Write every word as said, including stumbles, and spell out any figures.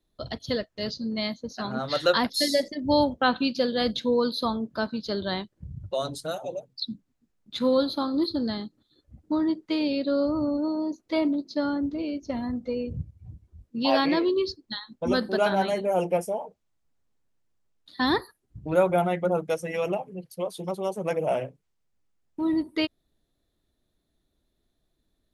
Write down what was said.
तो अच्छे लगते हैं सुनने ऐसे सॉन्ग। हाँ मतलब। आजकल जैसे वो काफी चल रहा है, झोल सॉन्ग काफी चल रहा है। कौन सा वाला? झोल सॉन्ग नहीं सुना है? हुण तेरो तेनु चांदे चांदे, ये आगे गाना भी नहीं सुना है? मतलब मत पूरा बताना गाना एक ये। बार हल्का सा, हाँ। पूरा गाना एक बार हल्का सा, ये वाला मुझे थोड़ा सुना सुना सा लग रहा है। हुण